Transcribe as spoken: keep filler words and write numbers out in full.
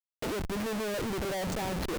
也不是说一直都在下雪。